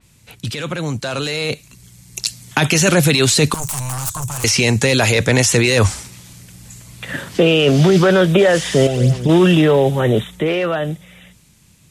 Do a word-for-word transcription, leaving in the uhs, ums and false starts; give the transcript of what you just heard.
Y quiero preguntarle, ¿a qué se refería usted como compareciente de la J E P en este video? Eh, muy buenos días, eh, Julio, Juan Esteban.